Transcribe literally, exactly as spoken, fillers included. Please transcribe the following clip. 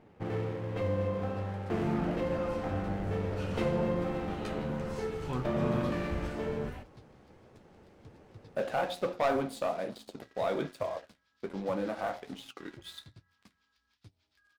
Attach the plywood sides to the plywood top with one and a half inch screws.